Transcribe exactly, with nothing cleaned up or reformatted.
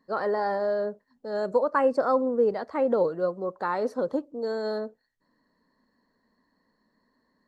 gọi là, ờ, vỗ tay cho ông vì đã thay đổi được một cái sở thích, ơ